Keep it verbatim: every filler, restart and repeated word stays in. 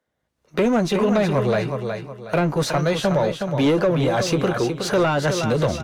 बे मानसिखौ नायहरलाय रांखौ साननाय समाव बियो गावनि आसिफोरखौ सोलागासिनो दं